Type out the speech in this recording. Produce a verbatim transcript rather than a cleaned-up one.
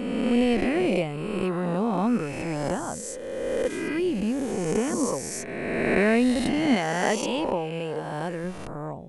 Three beautiful damsels during the dinner table made other pearls.